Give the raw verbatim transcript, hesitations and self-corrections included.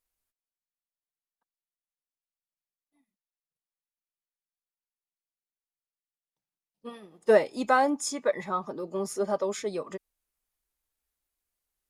嗯，对，一般基本上很多公司它都是有这